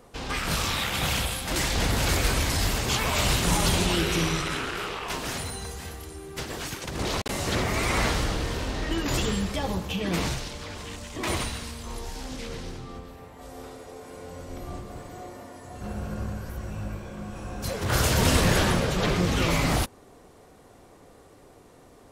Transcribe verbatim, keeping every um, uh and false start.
Blue team double kill.